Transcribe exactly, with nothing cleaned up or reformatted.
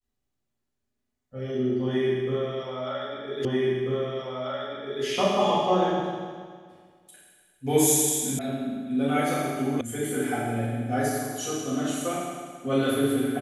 حلو. طيب آه، ال- ال- طيب آه، ال- ال- الشطة احطها امتى؟ بص، اللي انا عايز احطه لك فلفل حراق، انت عايز تحط شطه ناشفه ولا فلفل